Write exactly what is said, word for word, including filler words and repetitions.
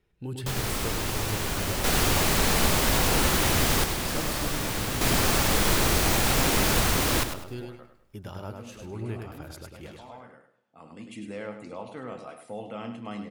मुझे इदारा छोड़ने का फैसला किया। I'll meet you there at the altar as I fall down to my knees.